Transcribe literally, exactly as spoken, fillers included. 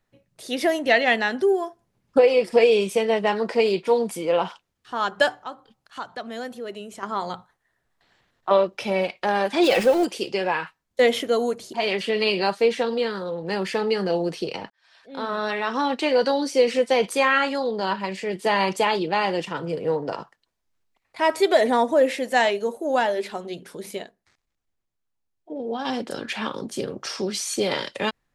提升一点点难度。可以可以，现在咱们可以终极了。好的，哦，好的，没问题，我已经想好了。OK，呃，它也是物体对吧？对，是个物体。它也是那个非生命、没有生命的物体。嗯，嗯、然后这个东西是在家用的，还是在家以外的场景用的？它基本上会是在一个户外的场景出现。户外的场景出现，